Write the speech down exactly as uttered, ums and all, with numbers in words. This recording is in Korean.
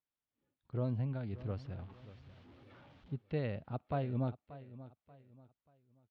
그런 생각이 들었어요. 이때 아빠의 음악